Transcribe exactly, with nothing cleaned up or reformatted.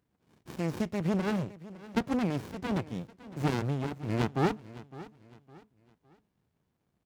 C C TV নাই? আপুনি নিশ্চিত নেকি যে আমি ইয়াত নিৰাপদ?